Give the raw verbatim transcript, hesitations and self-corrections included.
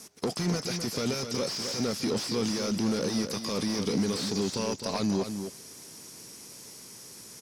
أقيمت احتفالات رأس السنة في أستراليا دون أي تقارير من السلطات عن